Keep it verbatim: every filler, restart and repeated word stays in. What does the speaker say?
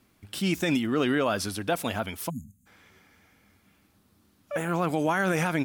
The key thing that you really realize is they're definitely having fun. And you're like, well, why are they having